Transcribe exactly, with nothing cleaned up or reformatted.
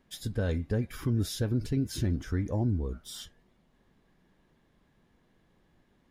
today date from the seventeenth century onwards.